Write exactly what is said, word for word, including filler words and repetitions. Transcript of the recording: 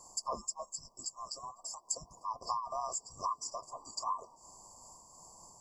zweiundzwanzig bis neunzehnhundertfünfzehn war Graz die Hauptstadt von Italien.